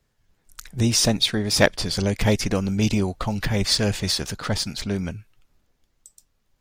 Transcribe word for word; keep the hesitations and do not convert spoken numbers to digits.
These sensory receptors are located on the medial concave surface of the crescent's lumen.